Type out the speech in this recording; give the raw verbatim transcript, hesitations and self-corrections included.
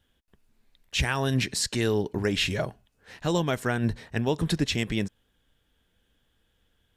Challenge skill ratio. Hello, my friend, and welcome to the Champions.